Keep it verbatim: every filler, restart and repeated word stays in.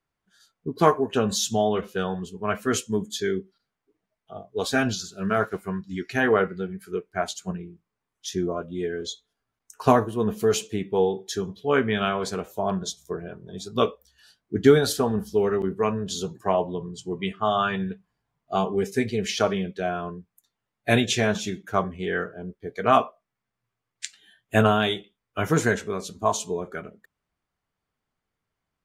Clark worked on smaller films. But when I first moved to uh, Los Angeles in America from the U K, where I've been living for the past twenty-two odd years, Clark was one of the first people to employ me, and I always had a fondness for him. And he said, look, we're doing this film in Florida. We've run into some problems. We're behind. Uh, we're thinking of shutting it down. Any chance you come here and pick it up? And I, my first reaction was, that's impossible. I've got a